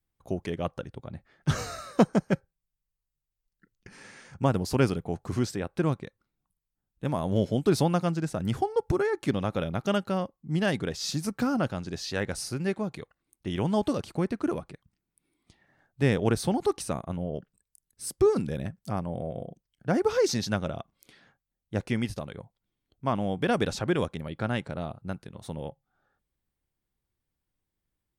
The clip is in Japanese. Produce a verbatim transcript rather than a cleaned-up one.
光景があったりとかねまあでもそれぞれこう工夫してやってるわけで、まあもう本当にそんな感じでさ、日本のプロ野球の中ではなかなか見ないぐらい静かな感じで試合が進んでいくわけよ。でいろんな音が聞こえてくるわけで、俺その時さ、あのスプーンでね、あのライブ配信しながら野球見てたのよ。まああのベラベラ喋るわけにはいかないから、なんていうの、その